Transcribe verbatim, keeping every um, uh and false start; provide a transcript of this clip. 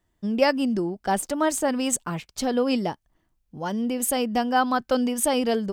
ಅಂಗ್ಡ್ಯಾಗಿಂದು customer service ಅಷ್ಟ್ ಛಲೋ ಇಲ್ಲಾ, ಒಂದ್ ದಿವ್ಸ ಇದ್ದಂಗ ಮತ್ತೊಂದ್ ದಿವ್ಸ ಇರಲ್ದು.